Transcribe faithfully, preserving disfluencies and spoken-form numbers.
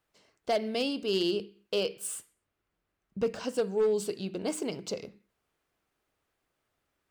then maybe it's because of rules that you've been listening to.